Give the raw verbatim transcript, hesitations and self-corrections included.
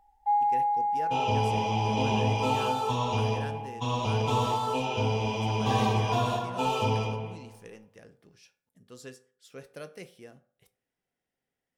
y querés copiar lo que hace una panadería más grande de tu barrio, esa panadería tiene un contexto muy diferente al tuyo. Entonces, su estrategia